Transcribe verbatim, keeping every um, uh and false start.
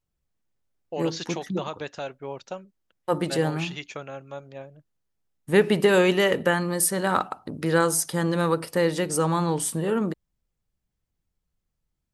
Orası Yok bu çok daha çok beter bir ortam. tabii Ben o işi canım. hiç önermem yani. Ve bir de öyle ben mesela biraz kendime vakit ayıracak zaman olsun diyorum.